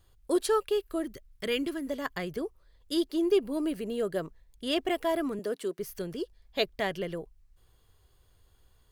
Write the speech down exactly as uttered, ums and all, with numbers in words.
Uchoke curd రెండువందల ఐదు ఈ కింది భూమి వినియోగం ఏ ప్రకారం ఉందో చూపిస్తుంది హెక్టార్లలో.